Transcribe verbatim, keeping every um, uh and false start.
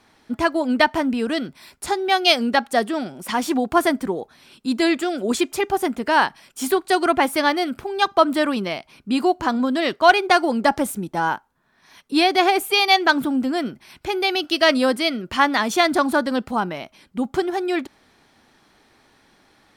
않다고 응답한 비율은 천 명의 응답자 중 사십오 퍼센트로 이들 중 오십칠 퍼센트가 지속적으로 발생하는 폭력 범죄로 인해 미국 방문을 꺼린다고 응답했습니다. 이에 대해 씨엔엔 방송 등은 팬데믹 기간 이어진 반아시안 정서 등을 포함해 높은 환율